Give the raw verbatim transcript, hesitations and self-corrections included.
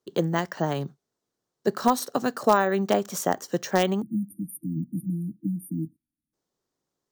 in their claim. The cost of acquiring datasets for training and testing is now increased.